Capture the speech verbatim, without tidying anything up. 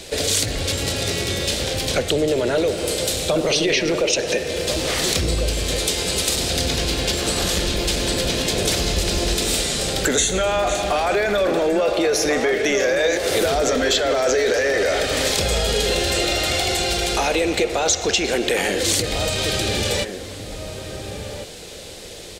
अगर तुम इन्हें मना लो तो हम प्रोसीजर शुरू कर सकते हैं। कृष्णा आर्यन और महुआ की असली बेटी है, राज हमेशा राज ही रहेगा। आर्यन के पास कुछ ही घंटे हैं।